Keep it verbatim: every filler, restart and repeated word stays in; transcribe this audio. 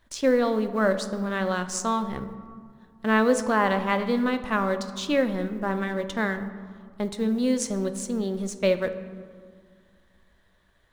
materially worse than when I last saw him, and I was glad I had it in my power to cheer him by my return, and to amuse him with singing his favorite